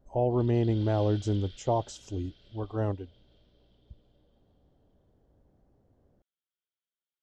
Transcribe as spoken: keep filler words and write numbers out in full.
All remaining mallards in the Chalks fleet were grounded.